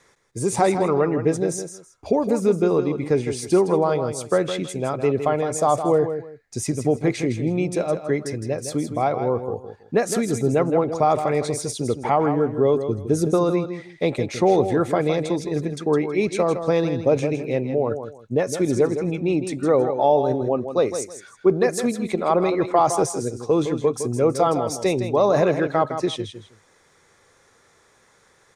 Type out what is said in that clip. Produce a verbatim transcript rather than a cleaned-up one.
Is this how you want to run your business? Poor visibility because you're still relying on spreadsheets and outdated finance software. To see the full picture, you need to upgrade to NetSuite by Oracle. NetSuite is the number one cloud financial system to power your growth with visibility and control of your financials, inventory, H R, planning, budgeting, and more. NetSuite is everything you need to grow all in one place. With NetSuite, you can automate your processes and close your books in no time while staying well ahead of your competition.